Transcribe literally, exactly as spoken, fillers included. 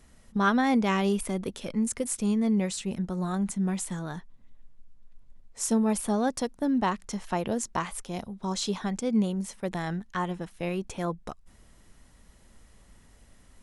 Mama and Daddy said the kittens could stay in the nursery and belong to Marcella. So Marcella took them back to Fido's basket while she hunted names for them out of a fairy tale book.